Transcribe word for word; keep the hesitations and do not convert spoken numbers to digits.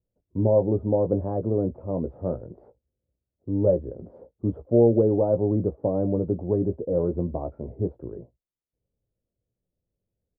Marvelous Marvin Hagler and Thomas Hearns. Legends, whose four-way rivalry defined one of the greatest eras in boxing history.